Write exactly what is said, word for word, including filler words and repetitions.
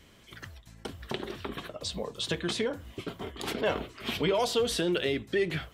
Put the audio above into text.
Uh, some more of the stickers here. Now, we also send a big